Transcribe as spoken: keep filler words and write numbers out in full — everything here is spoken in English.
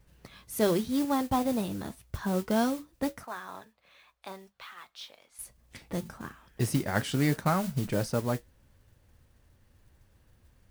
So he went by the name of Pogo the Clown and Patches the Clown. Is he actually a clown? He dressed up like...